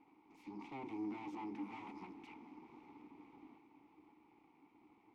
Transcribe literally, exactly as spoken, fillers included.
including those on development.